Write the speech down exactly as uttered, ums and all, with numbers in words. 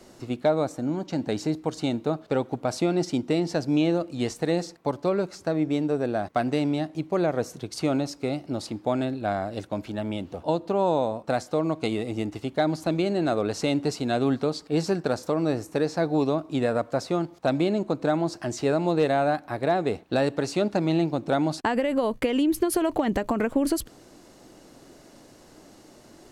hasta en un ochenta y seis por ciento, preocupaciones intensas, miedo y estrés por todo lo que está viviendo de la pandemia y por las restricciones que nos impone la, el confinamiento. Otro trastorno que identificamos también en adolescentes y en adultos es el trastorno de estrés agudo y de adaptación. También encontramos ansiedad moderada a grave. La depresión también la encontramos. Agregó que el I M S S no solo cuenta con recursos